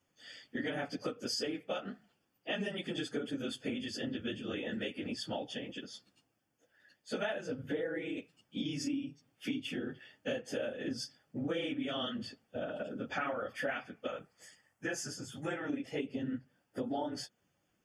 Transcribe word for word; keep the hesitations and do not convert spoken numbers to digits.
You're going to have to click the Save button, and then you can just go to those pages individually and make any small changes. So that is a very easy feature that uh, is way beyond uh, the power of TrafficBug. This has literally taken the long